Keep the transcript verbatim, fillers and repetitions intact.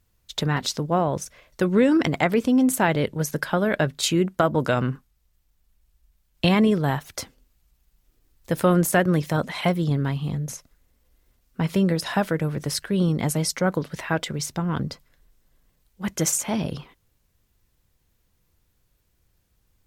to match the walls. The room and everything inside it was the color of chewed bubblegum. Annie left. The phone suddenly felt heavy in my hands. My fingers hovered over the screen as I struggled with how to respond. What to say?